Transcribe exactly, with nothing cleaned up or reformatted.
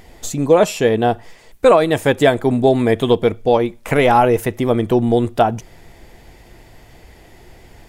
singola scena, però in effetti è anche un buon metodo per poi creare effettivamente un montaggio.